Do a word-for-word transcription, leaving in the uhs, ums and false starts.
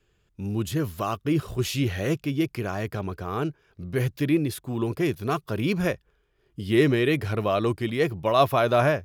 مجھے واقعی خوشی ہے کہ یہ کرایے کا مکان بہترین اسکولوں کے اتنا قریب ہے۔ یہ میرے گھر والوں کے لیے ایک بڑا فائدہ ہے۔